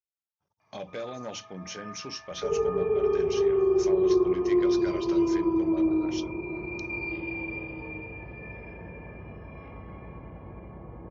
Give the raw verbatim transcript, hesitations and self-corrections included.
Apel·len als consensos passats com a advertència, fan les polítiques que ara estan fent com a amenaça.